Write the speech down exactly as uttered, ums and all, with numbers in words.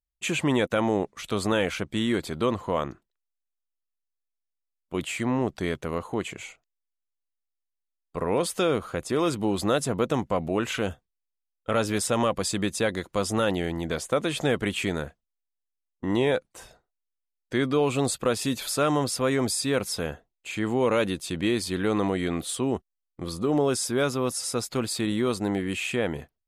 Учишь меня тому, что знаешь о пейоте, Дон Хуан?» «Почему ты этого хочешь?» «Просто хотелось бы узнать об этом побольше. Разве сама по себе тяга к познанию недостаточная причина?» «Нет. Ты должен спросить в самом своем сердце, чего ради тебе, зеленому юнцу, вздумалось связываться со столь серьезными вещами,